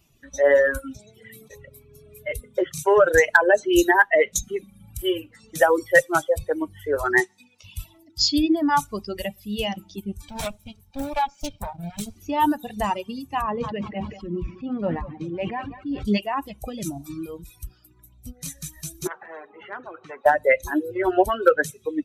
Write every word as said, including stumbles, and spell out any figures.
eh, esporre a latina eh, ti, ti, ti dà un cer- una certa emozione. Cinema, fotografia, architettura e pittura si formano insieme per dare vita alle tue creazioni singolari legati, legate a quale mondo? Ma eh, diciamo legate al mio mondo, perché come